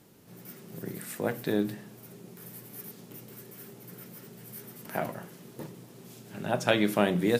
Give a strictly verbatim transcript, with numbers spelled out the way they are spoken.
reflected power. And that's how you find V S